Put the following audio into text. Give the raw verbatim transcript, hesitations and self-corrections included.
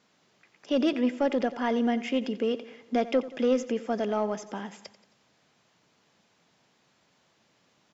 He did refer to the parliamentary debate that took place before the law was passed.